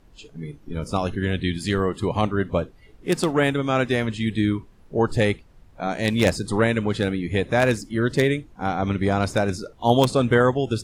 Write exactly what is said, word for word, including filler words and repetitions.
I mean, you know, it's not like you're going to do zero to one hundred, but it's a random amount of damage you do or take. Uh, and yes, it's random which enemy you hit. That is irritating. Uh, I'm going to be honest. That is almost unbearable. This